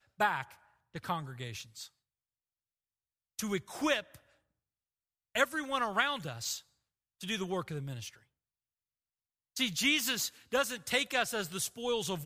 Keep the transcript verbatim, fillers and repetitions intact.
back to congregations, to equip everyone around us to do the work of the ministry. See, Jesus doesn't take us as the spoils of